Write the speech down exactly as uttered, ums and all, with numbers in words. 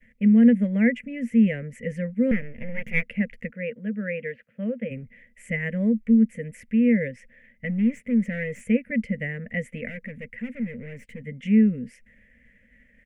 In one of the large museums is a room in which are kept the great liberators' clothing, saddle, boots, and spears, and these things are as sacred to them as the Ark of the Covenant was to the Jews.